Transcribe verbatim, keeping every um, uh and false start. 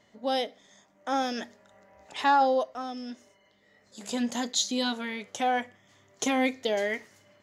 what, um, how, um, you can touch the other char- character